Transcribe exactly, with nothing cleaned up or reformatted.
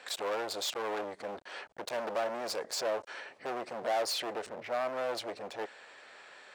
store is a store where you can pretend to buy music. So here we can browse through different genres. We can take